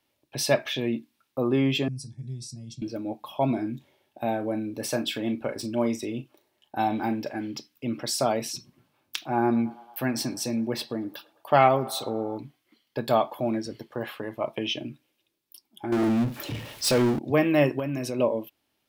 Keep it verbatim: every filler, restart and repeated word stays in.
Perceptual illusions and hallucinations are more common uh, when the sensory input is noisy um, and, and imprecise. Um, for instance, in whispering crowds or the dark corners of the periphery of our vision. Um, so when there when there's a lot of